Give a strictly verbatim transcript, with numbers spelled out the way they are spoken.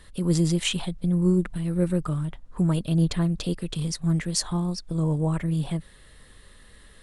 It was as if she had been wooed by a river god, who might any time take her to his wondrous halls below a watery heaven.